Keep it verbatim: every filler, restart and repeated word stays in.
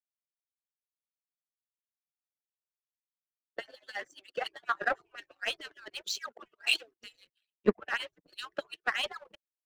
لا لا لا سيبِك إحنا نعرفهم المواعيد قبل ما نمشي وكل واحد يكون عارف إن اليوم طويل معانا ون